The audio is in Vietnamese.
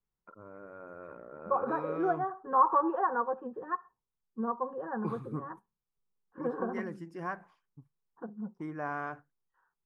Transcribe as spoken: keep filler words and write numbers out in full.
À... Gọi gợi ý luôn nhá, nó có nghĩa là nó có chín chữ H. Nó có nghĩa là nó có chữ H. Nó có nghĩa là chín chữ H thì là